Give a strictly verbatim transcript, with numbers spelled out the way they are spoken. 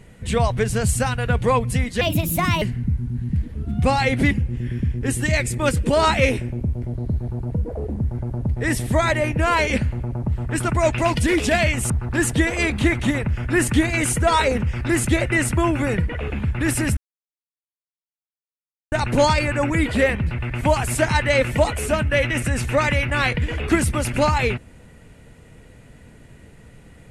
Drop is the sound of the bro D J. Inside. Party people. It's the Xmas party. It's Friday night. It's the bro bro D Js. Let's get it kicking. Let's get it started. Let's get this moving. This is that party of the weekend. Fuck Saturday, fuck Sunday. This is Friday night. Christmas party.